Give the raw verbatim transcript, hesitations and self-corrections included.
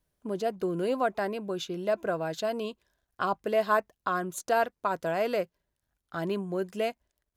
म्हज्या दोनूय वटांनी बशिल्ल्या प्रवाशांनी आपले हात आर्मरॅस्टार पातळायले आनी मदले